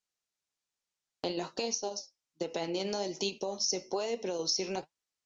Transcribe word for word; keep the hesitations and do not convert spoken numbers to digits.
En los quesos, dependiendo del tipo, se puede producir una